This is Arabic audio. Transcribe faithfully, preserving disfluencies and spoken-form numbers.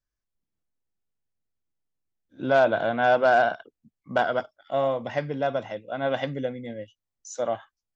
لا لا، أنا ب ب ب آه، باحب اللعبة الحلوة، أنا باحب لامين يامال الصراحة.